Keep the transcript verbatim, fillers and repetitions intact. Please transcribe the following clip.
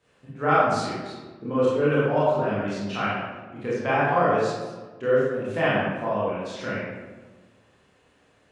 Drought ensues, the most dreaded of all calamities in China, because bad harvests, dearth, and famine follow in its train.